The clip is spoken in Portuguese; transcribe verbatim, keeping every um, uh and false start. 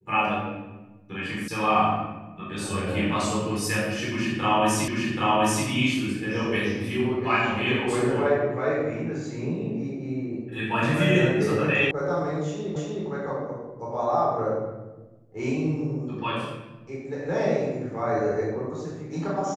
Trada. Eu acredito que, sei lá, uma pessoa que passou por certos tipos de traumas, tipos de traumas sinistros, entendeu? Esse, esse Viu tipo, o esse pai tipo de morrer, vamos coisa supor. vai, vai vindo, sim, e, e, Ele pode na vir, verdade, entra exatamente. completamente, como é que é a, a- a palavra? Em, Tu pode. em- não é inválida, é quando você fica incapacitado.